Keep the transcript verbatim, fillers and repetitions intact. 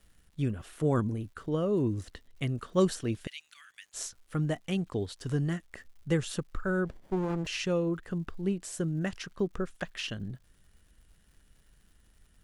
uniformly clothed in closely fitting garments from the ankles to the neck. Their superb form showed complete symmetrical perfection.